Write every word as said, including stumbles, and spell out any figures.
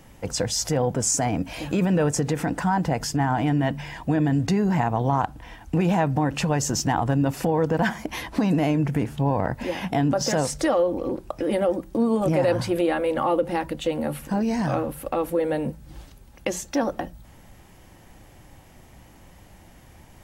are still the same, yeah. even though it's a different context now in that women do have a lot. We have more choices now than the four that I we named before. Yeah. And but so, there's still, you know, look yeah. at M T V. I mean, all the packaging of oh, yeah. of, of women is still